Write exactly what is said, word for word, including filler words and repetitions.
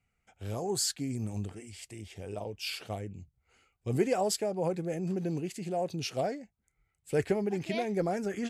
rausgehen und richtig laut schreien. Wollen wir die Ausgabe heute beenden mit einem richtig lauten Schrei? Vielleicht können wir mit okay. den Kindern gemeinsam... Ihr,